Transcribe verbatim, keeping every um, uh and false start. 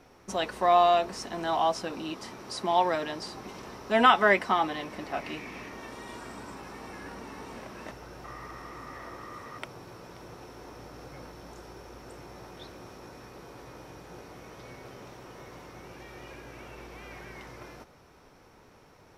like frogs, and they'll also eat small rodents. They're not very common in Kentucky.